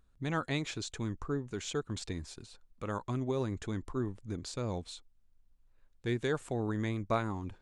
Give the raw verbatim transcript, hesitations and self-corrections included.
Men are anxious to improve their circumstances, but are unwilling to improve themselves. They therefore remain bound